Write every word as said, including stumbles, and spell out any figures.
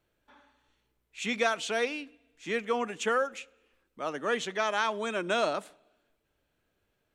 She got saved. She was going to church. By the grace of God, I went enough